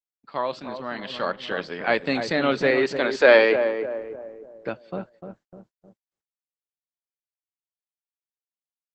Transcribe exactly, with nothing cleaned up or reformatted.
Carlson is wearing a Sharks jersey. I think San Jose is going to say, the fuck?